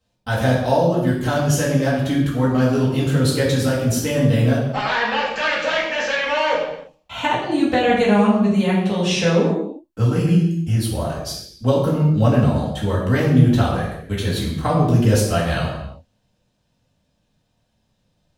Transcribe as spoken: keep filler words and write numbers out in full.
I've had all of your condescending attitude toward my little intro sketches I can stand, Dana. I'm not gonna take this anymore! Hadn't you better get on with the actual show? The lady is wise. Welcome, one and all, to our brand new topic, which, as you probably guessed by now,